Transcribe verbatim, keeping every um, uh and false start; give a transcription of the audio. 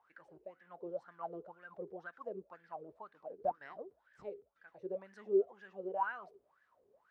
si que s'ha fet una cosa semblant del que volem proposar, podem penjar una foto, per exemple. Sí. Això també ens ajuda, us ajudarà als